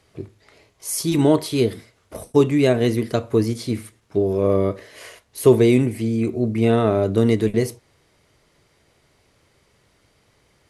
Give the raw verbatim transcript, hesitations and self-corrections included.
Si mentir produit un résultat positif pour euh, sauver une vie ou bien euh, donner de l'espoir,